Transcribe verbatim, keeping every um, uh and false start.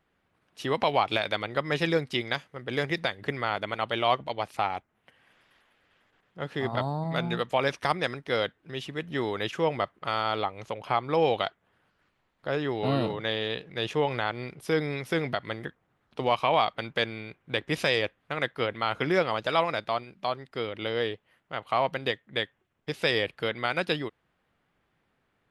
ชีวประวัติแหละแต่มันก็ไม่ใช่เรื่องจริงนะมันเป็นเรื่องที่แต่งขึ้นมาแต่มันเอาไปล้อกับประวัติศาสตร์ก็คืออ๋แบบมันอแบบฟอเรสต์กัมเนี่ยมันเกิดมีชีวิตอยู่ในช่วงแบบอ่าหลังสงครามโลกอ่ะก็อยู่อืมอยู่ในในช่วงนั้นซึ่งซึ่งแบบมันก็ตัวเขาอ่ะมันเป็นเด็กพิเศษตั้งแต่เกิดมาคือเรื่องอ่ะมันจะเล่าตั้งแต่ตอนตอนเกิดเลยแบบเขาอ่ะเป็นเด็กเด็กพิเศษเกิดมาน่าจะอยู่